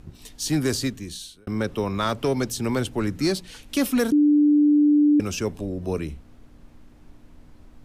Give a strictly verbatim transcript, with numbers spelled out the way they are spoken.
σύνδεσή της με το ΝΑΤΟ, με τις Ηνωμένες Πολιτείες και φλερτάρει όπου μπορεί.